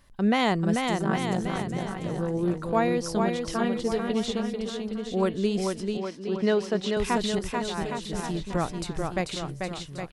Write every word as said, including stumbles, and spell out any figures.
A man must design that will require so much time to the finishing, or at least with no such passion as he brought to perfection.